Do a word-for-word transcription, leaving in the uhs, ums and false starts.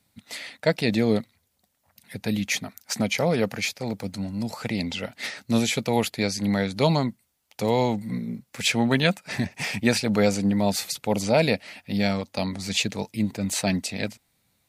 Как я делаю это лично? Сначала я прочитал и подумал, ну хрень же. Но за счет того, что я занимаюсь дома, то почему бы нет? Если бы я занимался в спортзале, я вот там зачитывал Интенсанти. Это